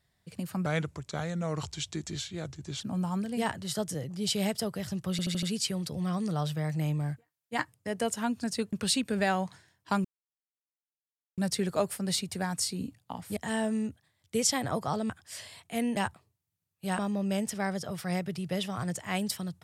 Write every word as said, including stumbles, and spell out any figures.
Van beide partijen nodig, dus dit is, ja, dit is een onderhandeling. Ja, dus, dat, dus je hebt ook echt een positie om te onderhandelen als werknemer. Ja, dat hangt natuurlijk in principe wel hangt natuurlijk ook van de situatie af. Ja, um, dit zijn ook allemaal en ja, ja, momenten waar we het over hebben die best wel aan het eind van het